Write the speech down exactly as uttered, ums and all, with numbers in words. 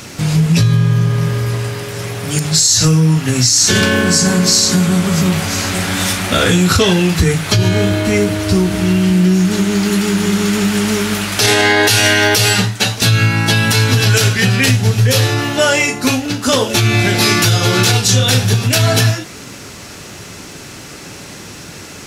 Nhưng sau này sẽ ra sao anh không thể cố tiếp tục nữa. Lời biệt ly buồn đến mấy cũng không thể nào làm cho anh buồn nữa.